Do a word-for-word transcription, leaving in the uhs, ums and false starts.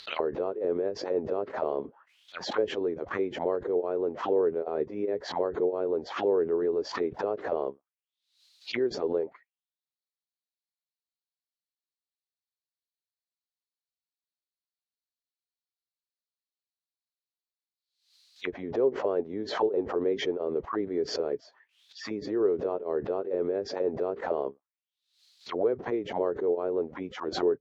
r dot m s n dot com, especially the page Marco Island, Florida I D X Marco Islands, Florida Real Estate dot com. Here's a link. If you don't find useful information on the previous sites, see zero dot r dot m s n dot com. The webpage Marco Island Beach Resort,